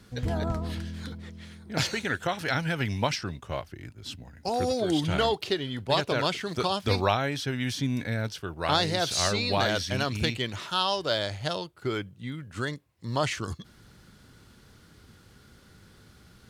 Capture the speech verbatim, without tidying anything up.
You know, speaking of coffee, I'm having mushroom coffee this morning. Oh, for the first time. No kidding. You bought the that, mushroom the, coffee? The Rise. Have you seen ads for Rise? I have seen R Y Z E? That, and I'm thinking, how the hell could you drink mushroom?